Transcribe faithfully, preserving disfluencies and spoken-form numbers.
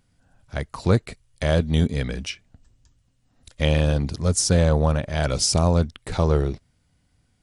I click Add New Image. And let's say I want to add a solid color